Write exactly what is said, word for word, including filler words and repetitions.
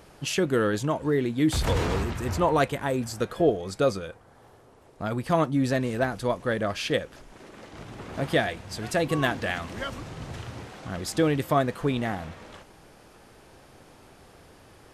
sugar is not really useful. It's not like it aids the cause, does it? Like, we can't use any of that to upgrade our ship. Okay, so we've taken that down. Alright, we still need to find the Queen Anne.